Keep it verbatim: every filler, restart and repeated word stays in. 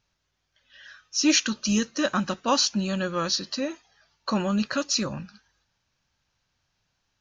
Sie studierte an der Boston University Kommunikation.